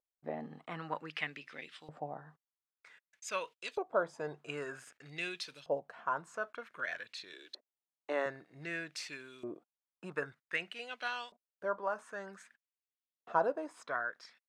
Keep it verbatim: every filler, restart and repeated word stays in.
and, and what we can be grateful for. So if a person is new to the whole concept of gratitude and new to even thinking about their blessings, how do they start